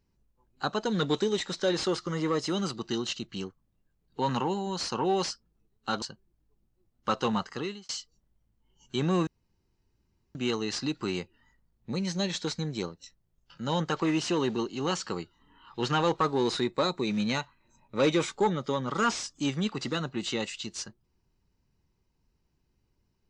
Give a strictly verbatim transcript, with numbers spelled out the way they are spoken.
А потом на бутылочку стали соску надевать, и он из бутылочки пил. Он рос, рос, а потом открылись, и мы увидели белые, слепые. Мы не знали, что с ним делать. Но он такой веселый был и ласковый, узнавал по голосу и папу, и меня. Войдешь в комнату, он раз, и вмиг у тебя на плече очутится.